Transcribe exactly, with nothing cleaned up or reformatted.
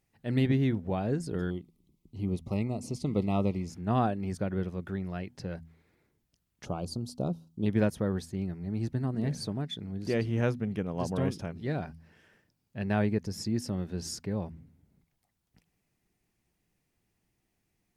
And maybe he was, or he was playing that system, but now that he's not, and he's got a bit of a green light to try some stuff, maybe that's why we're seeing him. I mean, he's been on the yeah. ice so much, and we just yeah, he has been getting a lot more ice time. Yeah, and now you get to see some of his skill.